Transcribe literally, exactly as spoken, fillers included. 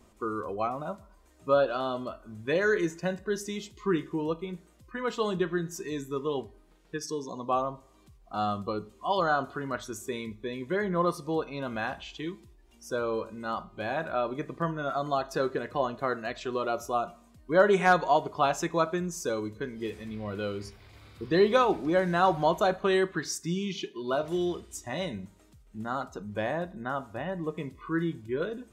for a while now. But um, there is tenth Prestige, pretty cool looking. Pretty much the only difference is the little pistols on the bottom. Um, but all around pretty much the same thing. Very noticeable in a match too. So not bad. Uh, we get the permanent unlock token, a calling card, an extra loadout slot. We already have all the classic weapons, so we couldn't get any more of those. But there you go. We are now multiplayer Prestige level ten. Not bad, not bad. Looking pretty good.